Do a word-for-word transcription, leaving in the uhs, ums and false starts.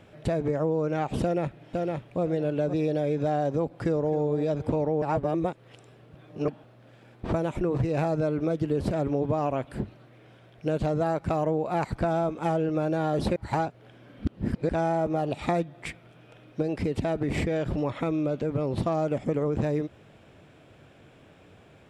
يتبعون أحسنه ومن الذين إذا ذكروا يذكرون عظمة. فنحن في هذا المجلس المبارك نتذاكر أحكام المناسك أحكام الحج من كتاب الشيخ محمد بن صالح العثيمين.